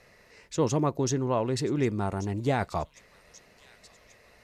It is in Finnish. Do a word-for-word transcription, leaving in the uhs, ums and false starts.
Se on sama kuin sinulla olisi ylimääräinen jääkaappi.